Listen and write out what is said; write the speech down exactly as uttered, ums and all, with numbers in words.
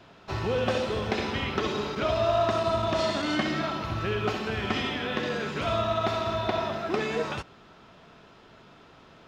Vuelve conmigo, Gloria, de donde vive Gloria.